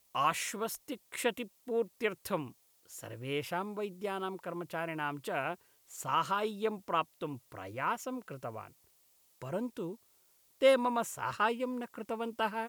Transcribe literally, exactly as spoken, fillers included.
आश्वस्तिक्षतिपूर्त्यर्थं सर्वेषां वैद्यानां कर्मचारिणां च साहाय्यं प्राप्तुं प्रयासं कृतवान्, परन्तु ते मम साहाय्यं न कृतवन्तः।